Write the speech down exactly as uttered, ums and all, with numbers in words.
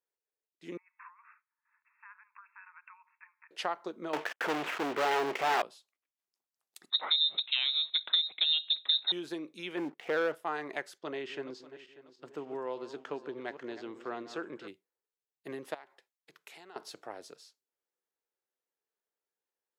Do you need proof? seven percent of adults think that chocolate milk comes from brown cows. Using even terrifying explanations of the world as a coping mechanism for uncertainty. And in fact, it cannot surprise us.